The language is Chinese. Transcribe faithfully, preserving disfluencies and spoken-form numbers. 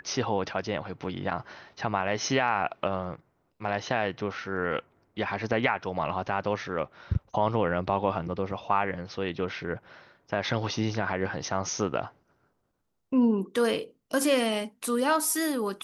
气候条件也会不一样。像马来西亚，呃，马来西亚就是也还是在亚洲嘛，然后大家都是黄种人，包括很多都是华人，所以就是在生活习性上还是很相似的。嗯，对，而且主要是我